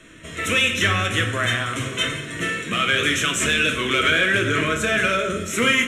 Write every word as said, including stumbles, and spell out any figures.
Sweet Georgia Brown, ma belle chancelle pour la belle demoiselle. Sweet